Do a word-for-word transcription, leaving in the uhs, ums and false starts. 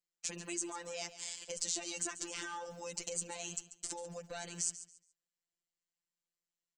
The reason why I'm here is to show you exactly how wood is made for wood burnings.